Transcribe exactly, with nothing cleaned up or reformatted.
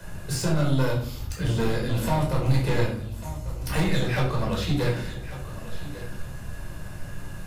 السنة الفارطة هناك هيئة للحوكمة الرشيدة